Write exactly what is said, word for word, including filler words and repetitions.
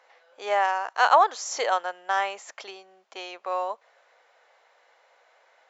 ya I I want to sit on a nice clean table